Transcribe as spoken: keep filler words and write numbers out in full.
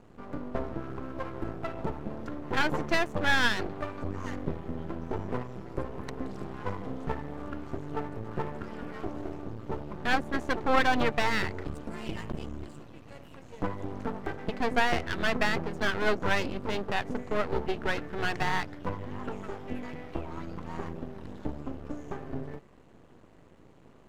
How's the test run? How's the support on your back? Great. I think this will be good for you. Because I, my back is not real great. You think that support will be great for my back?